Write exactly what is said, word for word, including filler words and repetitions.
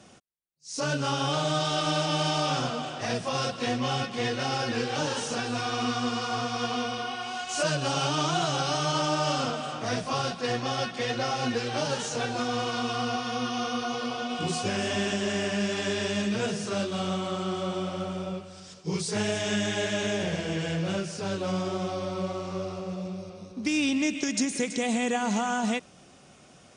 सलाम ए फातिमा के लाल अस्सलाम, सलाम ए फातिमा के लाल अस्सलाम। हुसैन सलाम, हुसैन सलाम। दीन तुझसे कह रहा है